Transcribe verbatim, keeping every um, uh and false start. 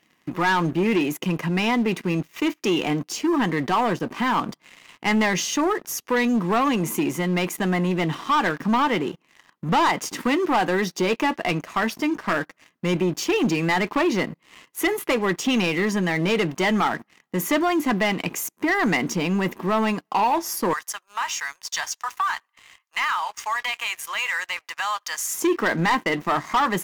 Brown beauties can command between fifty dollars and two hundred dollars a pound, and their short spring growing season makes them an even hotter commodity. But twin brothers Jacob and Karsten Kirk may be changing that equation. Since they were teenagers in their native Denmark, the siblings have been experimenting with growing all sorts of mushrooms just for fun. Now, four decades later, they've developed a secret method for harvesting